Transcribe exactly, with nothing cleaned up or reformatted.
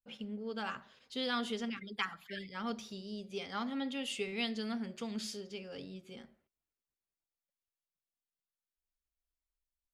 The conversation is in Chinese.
评估的啦，就是让学生给他们打分，然后提意见，然后他们就学院真的很重视这个意见。